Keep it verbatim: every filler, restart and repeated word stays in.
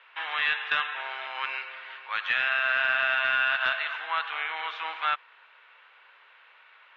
يتقون وجاء إخوة يوسف